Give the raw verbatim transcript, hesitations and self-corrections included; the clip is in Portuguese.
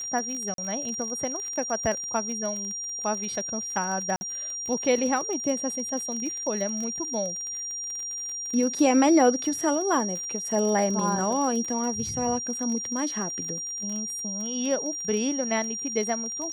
a visão, né? Então você não fica com a, te- com a visão, com a vista cansada, porque ele realmente tem essa sensação de folha, é muito bom. E o que é melhor do que o celular, né? Porque o celular é Claro. menor, então a vista ela cansa muito mais rápido. Sim, sim. E o brilho, né? A nitidez é muito